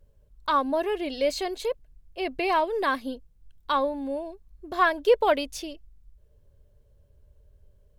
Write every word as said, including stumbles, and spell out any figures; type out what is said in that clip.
ଆମର ରିଲେସନଶିପ୍ ଏବେ ଆଉ ନାହିଁ, ଆଉ ମୁଁ ଭାଙ୍ଗିପଡ଼ିଛି ।